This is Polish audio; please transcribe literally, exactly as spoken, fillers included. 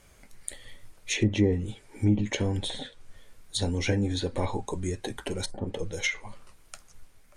"Siedzieli, milcząc, zanurzeni w zapachu kobiety, która stąd odeszła."